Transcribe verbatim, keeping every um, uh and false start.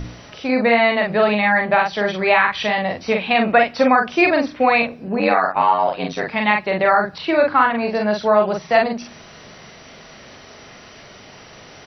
Cuban billionaire investors' reaction to him. But to Mark Cuban's point, we are all interconnected. There are two economies in this world with seventeen